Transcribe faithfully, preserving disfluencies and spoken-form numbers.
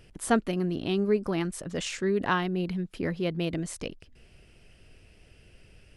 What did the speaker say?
Something in the angry glance of the shrewd eye made him fear he had made a mistake.